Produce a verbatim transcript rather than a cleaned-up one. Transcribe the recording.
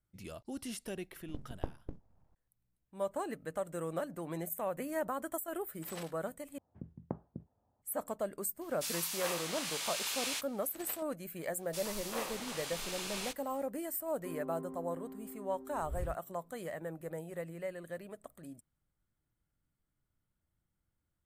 وتشترك في القناة. مطالب بطرد رونالدو من السعودية بعد تصرفه في مباراة الهلال. سقط الأسطورة كريستيانو رونالدو قائد فريق النصر السعودي في أزمة جماهيرية جديدة داخل المملكة العربية السعودية بعد تورطه في واقعة غير أخلاقية أمام جماهير الهلال الغريم التقليدي.